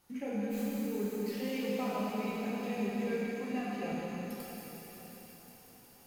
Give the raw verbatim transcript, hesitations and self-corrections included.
Un club de football créé au Paraguay après le Club Olimpia.